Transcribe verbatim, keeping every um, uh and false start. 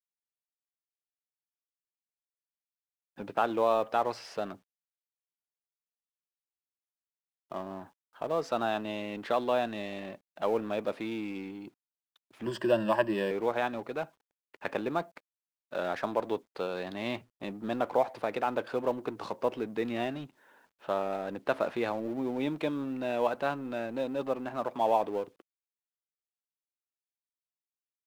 بتاع اللي هو بتاع راس السنة. اه خلاص، انا يعني ان شاء الله يعني اول ما يبقى فيه فلوس كده ان الواحد يروح يعني وكده هكلمك. آه، عشان برضو ت- يعني ايه، يعني بما انك رحت فاكيد عندك خبرة ممكن تخطط لي الدنيا يعني، فنتفق فيها و- ويمكن وقتها ن- ن- نقدر ان احنا نروح مع بعض برضه.